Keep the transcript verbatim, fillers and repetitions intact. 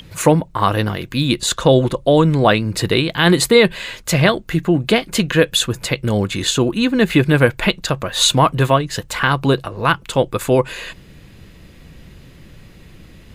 from R N I B. It's called Online Today, and it's there to help people get to grips with technology. So even if you've never picked up a smart device, a tablet, a laptop before,